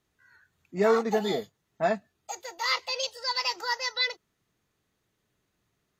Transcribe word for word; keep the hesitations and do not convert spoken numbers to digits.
ये उन्हें दिखानी है हैं?